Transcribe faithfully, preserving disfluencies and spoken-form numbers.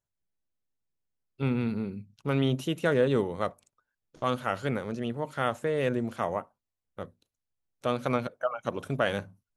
อืมอืมอืมมันมีที่เที่ยวเยอะอยู่แบบตอนขาขึ้นอ่ะมันจะมีพวกคาเฟ่ริมเขาอ่ะแบบตอนกำลังกำลังขับรถขึ้นไปนะ